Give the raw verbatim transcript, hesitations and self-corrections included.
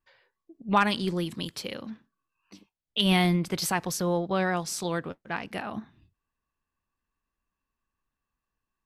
why don't you leave me too? And the disciples said, well, where else, Lord, would I go?